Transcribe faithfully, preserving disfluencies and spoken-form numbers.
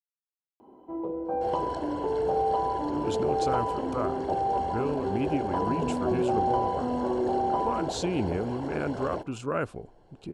There was no time for thought. Bill immediately reached for his revolver. Upon seeing him, the man dropped his rifle.